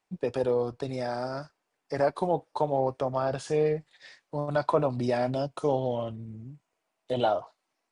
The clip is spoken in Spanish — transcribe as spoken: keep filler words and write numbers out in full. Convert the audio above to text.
pe- pero tenía, era como, como tomarse una colombiana con helado.